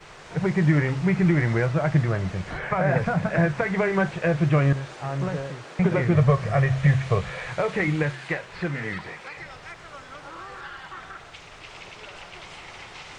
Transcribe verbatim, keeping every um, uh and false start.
If we can do it in, we can do it in Wales. I can do anything. Fabulous. uh, thank you very much uh, for joining us. And uh, good luck with the book, and it's beautiful. Okay, let's get some music.